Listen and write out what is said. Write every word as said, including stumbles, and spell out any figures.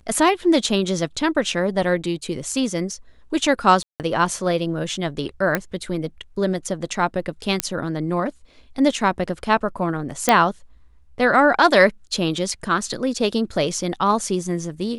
Aside from the changes of temperature that are due to the seasons, which are caused by the oscillating motion of the Earth between the limits of the Tropic of Cancer on the north and the Tropic of Capricorn on the south, there are other changes constantly taking place in all seasons of the